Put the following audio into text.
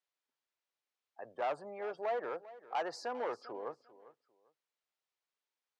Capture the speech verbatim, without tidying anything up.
A dozen years later, I had a similar tour,